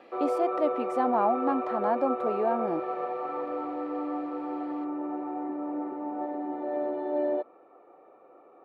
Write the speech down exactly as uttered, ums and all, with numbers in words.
एसे ट्रेफिक जामाव नांथाना दंथ'यो आङो।